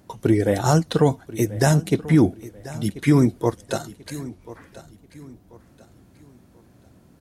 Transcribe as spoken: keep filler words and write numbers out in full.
scoprire altro ed anche più, di più importante.